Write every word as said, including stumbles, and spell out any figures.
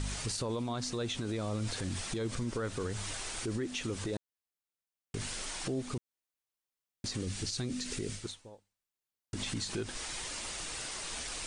The solemn isolation of the island tomb, the open breviary, the ritual of the all convinced him of the sanctity of the spot which he stood.